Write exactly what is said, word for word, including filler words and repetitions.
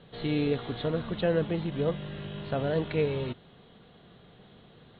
Si escucharon, escucharon al principio, sabrán que